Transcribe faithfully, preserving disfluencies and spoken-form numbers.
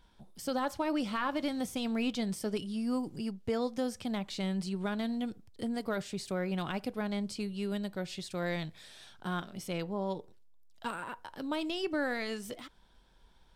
So that's why we have it in the same region, so that you you build those connections. You run into in the grocery store. You know, I could run into you in the grocery store and uh, say, well, uh, my neighbor is